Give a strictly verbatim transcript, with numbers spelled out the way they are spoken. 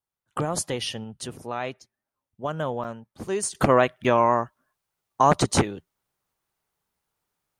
Ground station to flight one oh one, please correct your altitude.